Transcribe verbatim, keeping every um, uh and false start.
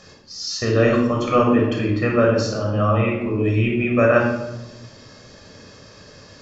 صدای خود را به توییتر و رسانه‌های گروهی می‌برد.